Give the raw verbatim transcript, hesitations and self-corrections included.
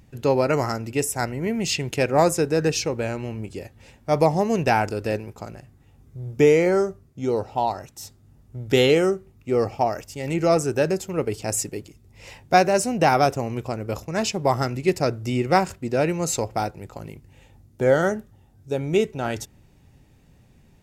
دوباره با هم دیگه صمیمی میشیم که راز دلش رو بهمون میگه و با همون درد و دل میکنه. Bare your heart. Bare your heart یعنی راز دلتون رو به کسی بگید. بعد از اون دعوتمون میکنه به خونش و با هم دیگه تا دیر وقت بیداریم و صحبت میکنیم. Burn the midnight